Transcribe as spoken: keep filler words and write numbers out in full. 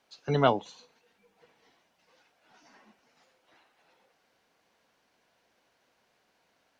animals